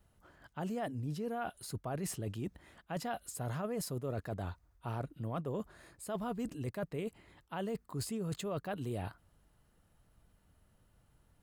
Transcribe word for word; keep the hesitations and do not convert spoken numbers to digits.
ᱟᱞᱮᱭᱟᱜ ᱱᱤᱡᱮᱨᱟᱜ ᱥᱩᱯᱟᱨᱤᱥ ᱞᱟᱹᱜᱤᱫ ᱟᱡᱟᱜ ᱥᱟᱨᱦᱟᱣᱮ ᱥᱚᱫᱚᱨ ᱟᱠᱟᱫᱟ ᱟᱨ ᱱᱚᱶᱟ ᱫᱚ ᱥᱟᱵᱷᱟᱵᱤᱠ ᱞᱮᱠᱟᱛᱮ ᱟᱞᱮ ᱠᱩᱥᱤ ᱦᱚᱪᱚ ᱟᱠᱟᱫ ᱞᱮᱭᱟ ᱾